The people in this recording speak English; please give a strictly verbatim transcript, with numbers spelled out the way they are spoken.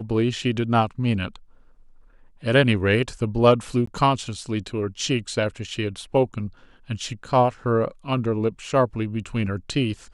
Probably she did not mean it. At any rate, the blood flew consciously to her cheeks after she had spoken, and she caught her underlip sharply between her teeth,